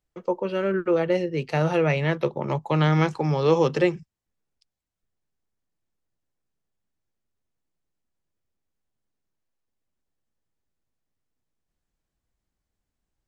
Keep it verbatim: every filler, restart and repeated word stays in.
Tampoco son los lugares dedicados al vallenato, conozco nada más como dos o tres.